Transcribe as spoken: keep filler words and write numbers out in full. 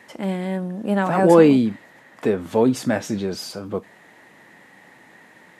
Um, you know, that's why the voice messages have